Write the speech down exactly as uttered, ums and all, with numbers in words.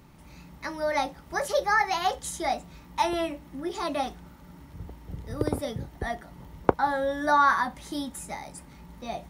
And we were like, we'll take all the extras. And then we had like, it was like, like a lot of pizzas that